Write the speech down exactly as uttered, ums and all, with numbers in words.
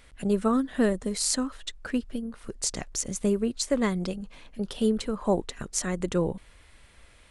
and Yvonne heard those soft, creeping footsteps as they reached the landing and came to a halt outside the door.